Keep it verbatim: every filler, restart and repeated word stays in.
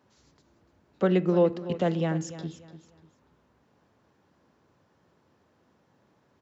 Полиглот итальянский